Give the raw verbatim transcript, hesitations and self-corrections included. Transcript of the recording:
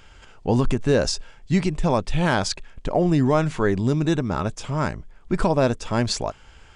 Well, look at this. You can tell a task to only run for a limited amount of time. We call that a time slot.